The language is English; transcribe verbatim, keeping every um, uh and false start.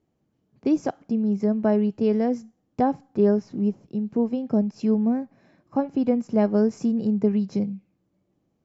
this optimism by retailers dovetails with improving consumer confidence levels seen in the region